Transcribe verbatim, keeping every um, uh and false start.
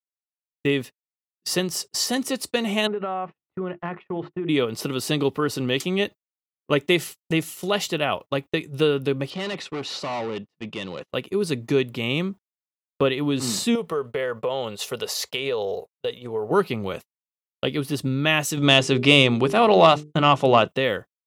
they've since since it's been handed off to an actual studio instead of a single person making it, like they've they've fleshed it out. Like the the the mechanics were solid to begin with. Like it was a good game, but it was mm. super bare bones for the scale that you were working with. Like it was this massive, massive game without a lot, an awful lot there.